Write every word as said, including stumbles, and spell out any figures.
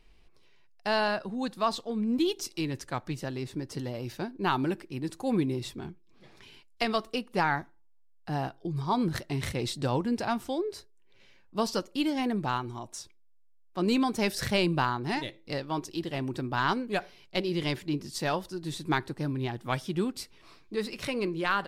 Uh, hoe het was om niet in het kapitalisme te leven, namelijk in het communisme. En wat ik daar uh, onhandig en geestdodend aan vond, was dat iedereen een baan had. Want niemand heeft geen baan, hè? Nee. Uh, want iedereen moet een baan. Ja. En iedereen verdient hetzelfde. Dus het maakt ook helemaal niet uit wat je doet. Dus ik ging een, ja,